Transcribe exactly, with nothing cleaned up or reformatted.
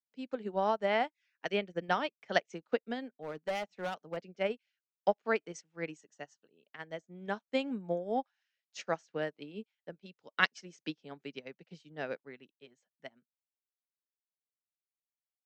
people who are there at the end of the night, collect the equipment, or are there throughout the wedding day, operate this really successfully. And there's nothing more trustworthy than people actually speaking on video because you know it really is them.